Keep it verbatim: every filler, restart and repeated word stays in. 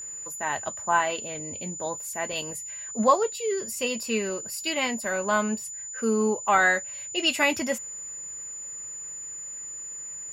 that apply in, in both settings. What would you say to students or alums who are maybe trying to decide